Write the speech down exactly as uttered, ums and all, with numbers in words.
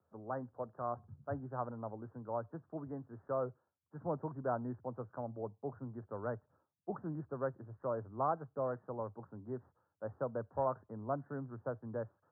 the Lanes podcast. Thank you for having another listen, guys. Just before we get into the show, just want to talk to you about our new sponsor that's come on board, Books and Gifts Direct. Books and Gifts Direct is Australia's largest direct seller of books and gifts. They sell their products in lunchrooms, reception desks,